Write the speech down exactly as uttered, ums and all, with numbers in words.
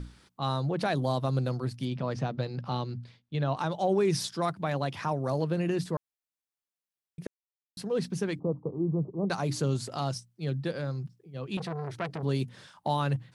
um, which I love. I'm a numbers geek, always have been. Um, you know, I'm always struck by like how relevant it is to our some really specific tips to agents and to I S Os, uh, you know, d- um, you know, each respectively on